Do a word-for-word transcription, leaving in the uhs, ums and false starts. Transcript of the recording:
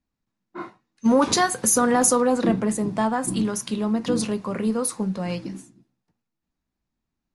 Muchas son las obras representadas y los kilómetros recorridos junto a ellas.